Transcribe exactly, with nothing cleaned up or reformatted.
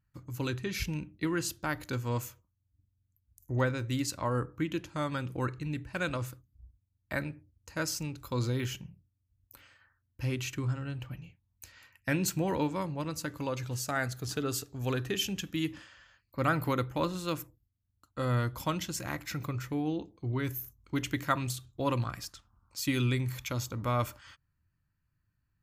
volition, irrespective of whether these are predetermined or independent of antecedent causation. Page two hundred twenty. And moreover, modern psychological science considers volition to be, quote-unquote, a process of uh, conscious action control with which becomes automized. See a link just above